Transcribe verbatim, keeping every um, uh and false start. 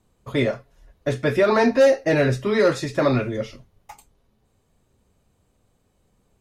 especialmente en el estudio del sistema nervioso.